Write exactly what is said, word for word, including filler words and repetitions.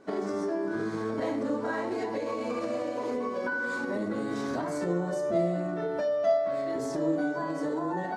wenn du bei mir bist. Wenn ich rastlos bin, bist du die Reise ohne